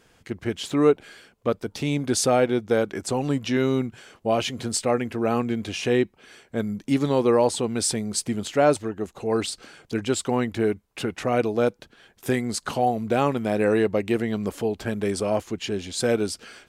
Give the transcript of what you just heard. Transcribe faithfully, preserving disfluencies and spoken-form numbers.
could pitch through it. But the team decided that it's only June, Washington's starting to round into shape, and even though they're also missing Steven Strasburg, of course, they're just going to, to try to let things calm down in that area by giving him the full ten days off, which, as you said, is